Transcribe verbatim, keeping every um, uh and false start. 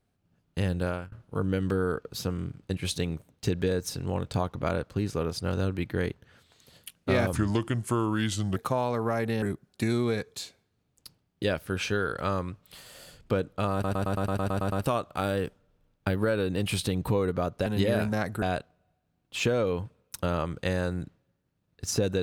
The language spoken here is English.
and uh, remember some interesting tidbits and want to talk about it, please let us know. That would be great. Yeah, um, if you're looking for a reason to call or write in, do it. Yeah, for sure. Um, but uh, I, I, I thought I I read an interesting quote about that. And yeah, in that, that show, um, and it said that